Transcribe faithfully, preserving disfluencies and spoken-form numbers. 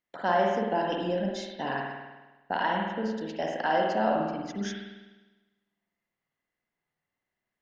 Preise variieren stark, beeinflusst durch das Alter und den Zustand